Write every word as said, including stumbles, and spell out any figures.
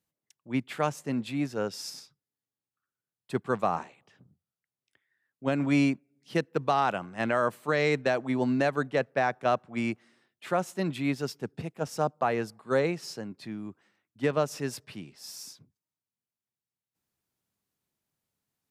we trust in Jesus to provide. When we hit the bottom and are afraid that we will never get back up, we trust in Jesus to pick us up by His grace and to give us His peace.